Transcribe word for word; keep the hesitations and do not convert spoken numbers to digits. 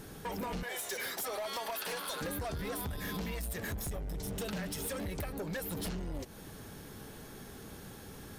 На месте, все равно воскреснут для словесной вместе. Все будет иначе, все никак уместно.